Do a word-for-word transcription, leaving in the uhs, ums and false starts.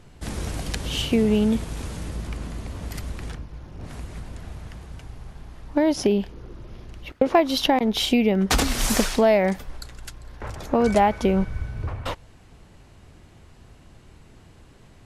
shooting. Where is he? What if I just try and shoot him with a flare? What would that do?